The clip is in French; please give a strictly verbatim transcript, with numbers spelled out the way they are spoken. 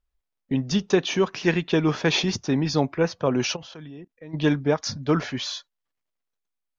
Une dictature cléricalo-fasciste est mise en place par le chancelier Engelbert Dollfuss.